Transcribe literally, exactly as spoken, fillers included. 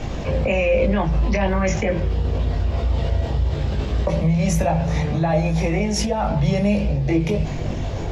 Eh, no, ya no es tiempo. Ministra, ¿la injerencia viene de qué?